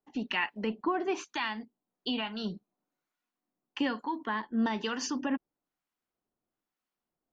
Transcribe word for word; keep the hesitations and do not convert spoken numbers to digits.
Geográfica de Kurdistán iraní, que ocupa mayor superficie.